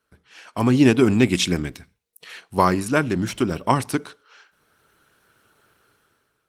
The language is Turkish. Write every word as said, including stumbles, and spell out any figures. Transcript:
Ama yine de önüne geçilemedi. Vaizlerle müftüler artık